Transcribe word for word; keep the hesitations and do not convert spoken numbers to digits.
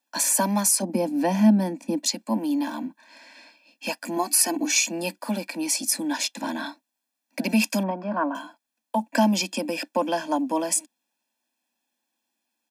A sama sobě vehementně připomínám, jak moc jsem už několik měsíců naštvaná. Kdybych to nedělala, okamžitě bych podlehla bolesti